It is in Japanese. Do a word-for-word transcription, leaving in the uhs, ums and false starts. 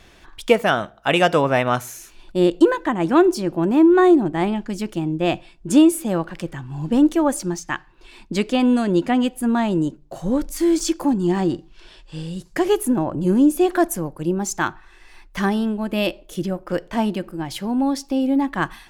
ピケさん、ありがとうございます。えー、今からよんじゅうごねんまえの大学受験で人生をかけた猛勉強をしました。受験のにかげつまえに交通事故に遭い、えー、いっかげつの入院生活を送りました。退院後で気力、体力が消耗している中、